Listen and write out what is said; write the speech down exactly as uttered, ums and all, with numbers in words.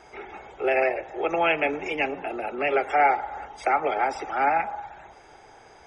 และว่าน้อยมันอีหยังอันนั้นในราคาสามร้อยห้าสิบห้า